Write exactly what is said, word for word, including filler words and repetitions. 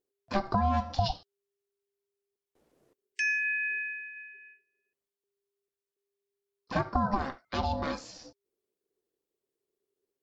たこ焼き。タコがあります。